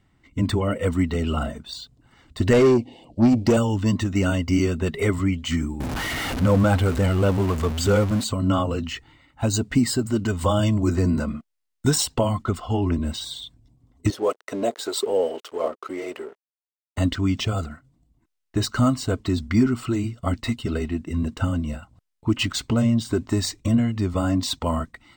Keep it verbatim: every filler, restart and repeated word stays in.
into our everyday lives. Today, we delve into the idea that every Jew, no matter their level of observance or knowledge, has a piece of the divine within them. This spark of holiness is what connects us all to our Creator and to each other. This concept is beautifully articulated in the Tanya, which explains that this inner divine spark